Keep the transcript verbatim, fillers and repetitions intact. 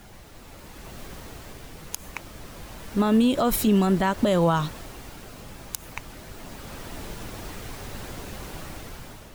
Mami ofi mandakbe wa.